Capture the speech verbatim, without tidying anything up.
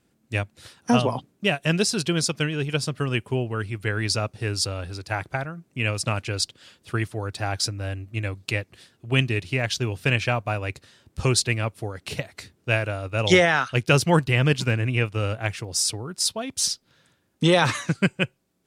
Yeah. As um, well. Yeah. And this is doing something really, he does something really cool where he varies up his, uh, his attack pattern. You know, it's not just three, four attacks and then, you know, get winded. He actually will finish out by like posting up for a kick that, uh, that'll yeah. like does more damage than any of the actual sword swipes. Yeah.